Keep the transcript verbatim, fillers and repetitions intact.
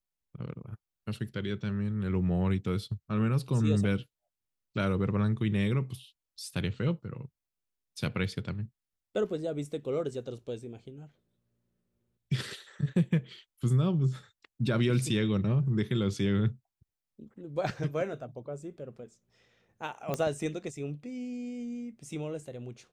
la verdad. Me afectaría también el humor y todo eso. Al menos Sí, o con sea, ver, claro, ver blanco y negro, pues estaría feo, pero se aprecia también. pero pues ya viste colores, ya te los puedes imaginar. Pues no, pues ya vio el ciego, ¿no? Déjelo ciego. Bu- Bueno, tampoco así, pero pues. Ah, o sea, siento que sí, un pi sí molestaría mucho.